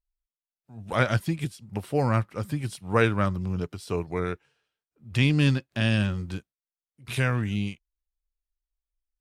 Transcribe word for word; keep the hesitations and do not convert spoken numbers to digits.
I, I think it's before or after. I think it's right around the moon episode where Damon and Carrie